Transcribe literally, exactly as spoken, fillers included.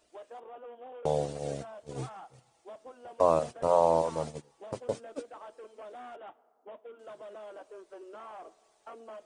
وشر الأمور محدثاتها وكل محدثة وكل بدعة ضلالة وكل ضلالة في النار. أما